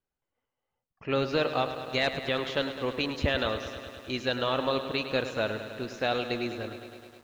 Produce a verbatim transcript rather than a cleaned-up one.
Closure of gap junction protein channels is a normal precursor to cell division.